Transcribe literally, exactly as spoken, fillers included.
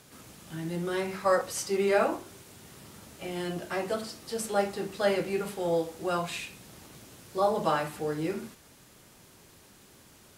I'm in my harp studio, and I'd just like to play a beautiful Welsh lullaby for you.